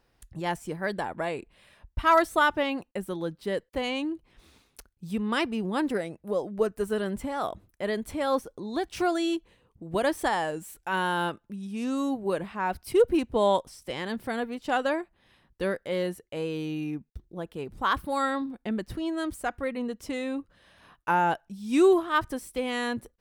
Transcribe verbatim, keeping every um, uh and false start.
Yes, you heard that right. Power slapping is a legit thing. You might be wondering, well, what does it entail? It entails literally what it says. Um, you would have two people stand in front of each other. There is a like a platform in between them, separating the two. Uh, you have to stand